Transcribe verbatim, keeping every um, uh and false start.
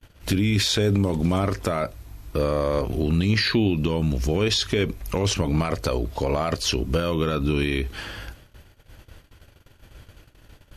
trideset sedmog marta u Nišu u Domu vojske, osmog marta u Kolarcu u Beogradu i